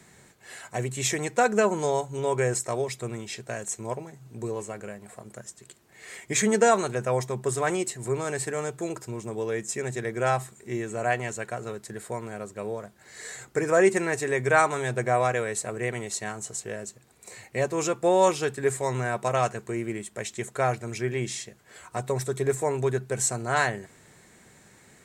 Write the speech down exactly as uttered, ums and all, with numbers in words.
А ведь еще не так давно многое из того, что ныне считается нормой, было за гранью фантастики. Еще недавно для того, чтобы позвонить в иной населенный пункт, нужно было идти на телеграф и заранее заказывать телефонные разговоры, предварительно телеграммами договариваясь о времени сеанса связи. И это уже позже телефонные аппараты появились почти в каждом жилище. О том, что телефон будет персональным,